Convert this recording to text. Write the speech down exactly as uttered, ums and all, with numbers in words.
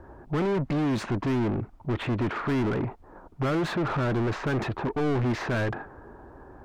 When he abused the Dean, which he did freely, those who heard him assented to all he said.